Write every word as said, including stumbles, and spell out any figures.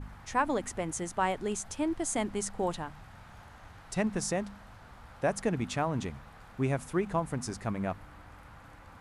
travel expenses by at least ten percent this quarter. ten percent? That's going to be challenging. We have three conferences coming up.